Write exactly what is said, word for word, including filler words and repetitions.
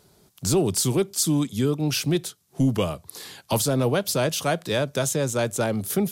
So, zurück zu Jürgen Schmidhuber. Auf seiner Website schreibt er, dass er seit seinem fünfzehnten